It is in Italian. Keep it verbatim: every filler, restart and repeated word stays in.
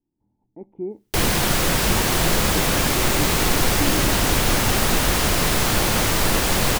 è che